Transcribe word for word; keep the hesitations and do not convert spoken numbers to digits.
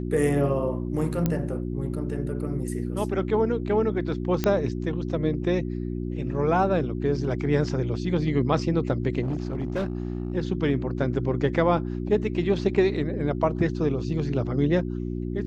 pero muy contento, muy contento con mis hijos. No, pero qué bueno, qué bueno que tu esposa esté justamente enrolada en lo que es la crianza de los hijos, digo, y más siendo tan pequeñitos ahorita, es súper importante, porque acaba, fíjate que yo sé que en, en la parte de esto de los hijos y la familia,